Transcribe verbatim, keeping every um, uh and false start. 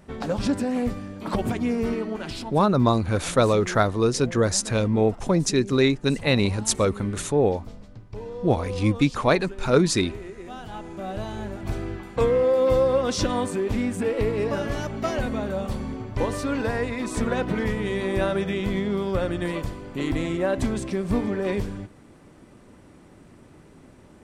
One among her fellow travelers addressed her more pointedly than any had spoken before. "Why, you be quite a posy." Au soleil, sous la pluie, à midi ou à minuit, il y a tout ce que vous voulez.